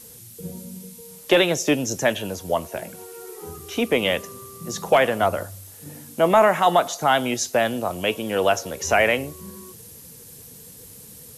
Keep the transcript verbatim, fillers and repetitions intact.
Getting a student's attention is one thing. Keeping it is quite another. No matter how much time you spend on making your lesson exciting,